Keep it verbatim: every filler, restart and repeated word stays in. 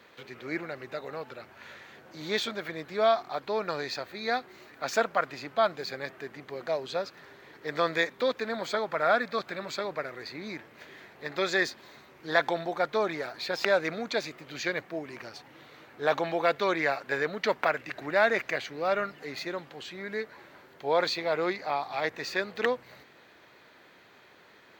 Sustituir una mitad con otra. Y eso en definitiva a todos nos desafía a ser participantes en este tipo de causas, en donde todos tenemos algo para dar y todos tenemos algo para recibir. Entonces, la convocatoria, ya sea de muchas instituciones públicas, la convocatoria desde muchos particulares que ayudaron e hicieron posible poder llegar hoy a, a este centro,